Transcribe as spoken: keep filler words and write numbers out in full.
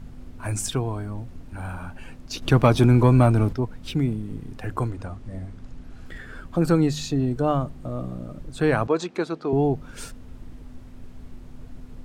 안쓰러워요. 아, 지켜봐주는 것만으로도 힘이 될 겁니다. 네. 황성희 씨가 어, 저희 아버지께서도